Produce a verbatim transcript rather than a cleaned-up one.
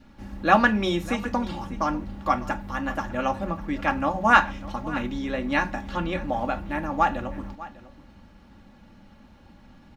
แล้วมันมีซี่ที่ต้องถอนตอนก่อนจัดฟันนะจ๊ะเดี๋ยวเราค่อยมาคุยกันเนาะว่าถอนตรงไหนดีอะไรเงี้ยแต่เท่านี้หมอแบบแนะนำว่าเดี๋ยวเราอุด